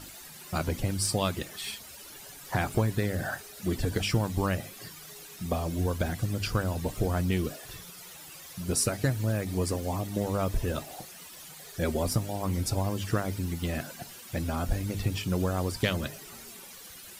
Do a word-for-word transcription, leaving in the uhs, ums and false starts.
I became sluggish. Halfway there, we took a short break, but we were back on the trail before I knew it. The second leg was a lot more uphill. It wasn't long until I was dragging again and not paying attention to where I was going.